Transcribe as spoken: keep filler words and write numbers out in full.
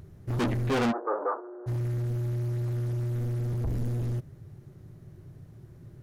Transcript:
producteur indépendant.